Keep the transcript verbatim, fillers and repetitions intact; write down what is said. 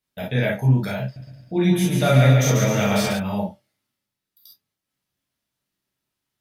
Era col·locat horitzontalment sobre una base de maó.